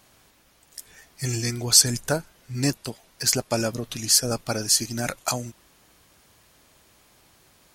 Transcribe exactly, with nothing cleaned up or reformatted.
En lengua celta, "neto" es la palabra utilizada para designar a un caballero.